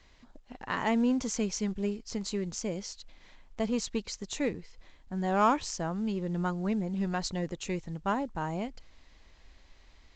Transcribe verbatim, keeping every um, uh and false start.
I mean to say simply, since you insist, that he speaks the truth, and there are some, even among women, who must know the truth and abide by it."